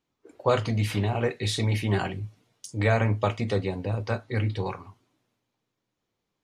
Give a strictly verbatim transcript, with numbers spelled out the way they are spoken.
Quarti di finale e semifinali: gara in partita di andata e ritorno.